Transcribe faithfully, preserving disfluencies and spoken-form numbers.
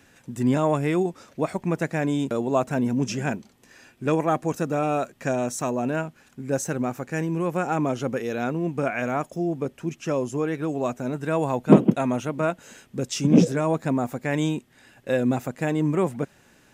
دنیاوە هەیە و و حکومەتەکانی وڵاتانی هەموو جیهان لەو راپۆرتەدا کە ساڵانە لەسەر مافەکانی مرۆڤ ئاماژە بە ئێران و بە عێراق و بە تورکیا و زۆرێک لە وڵاتانە دراوە هاوکات ئاماژە بە بە چینیش دراوە کە مافەکانی مافەکانی مرۆڤ